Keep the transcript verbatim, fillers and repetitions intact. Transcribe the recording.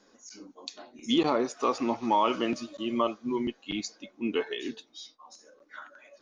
Wie heißt das noch mal, wenn sich jemand nur mit Gestik unterhält?